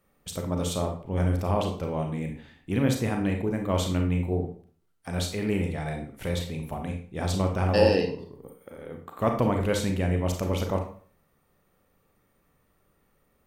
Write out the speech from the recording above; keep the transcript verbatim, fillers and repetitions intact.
Sitten kun mä tuossa luin yhtä haastattelua, niin ilmeisesti hän ei kuitenkaan ole sellainen niin kuin ns. Elinikäinen wrestling-fani. Ja hän sanoi, että hän on ollut katsomaankin wrestlingia niin vasta vuodesta